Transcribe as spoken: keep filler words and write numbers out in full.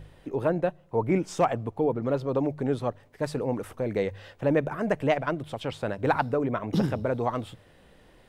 اوغندا هو جيل صاعد بقوه بالمناسبه، وده ممكن يظهر في كاس الامم الافريقيه الجايه. فلما يبقى عندك لاعب عنده تسعتاشر سنه بيلعب دولي مع منتخب بلده وهو عنده